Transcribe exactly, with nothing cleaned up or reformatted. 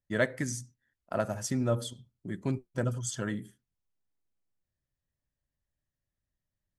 يركز على تحسين نفسه ويكون تنافس شريف.